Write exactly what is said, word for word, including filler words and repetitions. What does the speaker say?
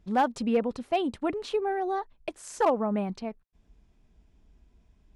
Love to be able to faint, wouldn't you, Marilla? It's so romantic.